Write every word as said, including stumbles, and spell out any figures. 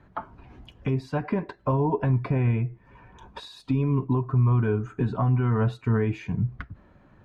A second O and K steam locomotive is under restoration.